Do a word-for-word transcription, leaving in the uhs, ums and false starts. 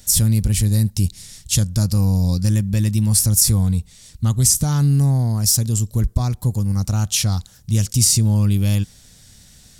edizioni precedenti ci ha dato delle belle dimostrazioni, ma quest'anno è salito su quel palco con una traccia di altissimo livello.